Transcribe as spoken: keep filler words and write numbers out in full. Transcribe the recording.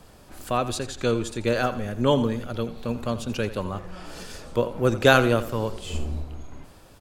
Five or six goes to get out my head. Normally, I don't don't concentrate on that. But with Gary, I thought,